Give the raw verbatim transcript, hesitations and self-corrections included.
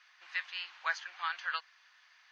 fifty Western Pond Turtle.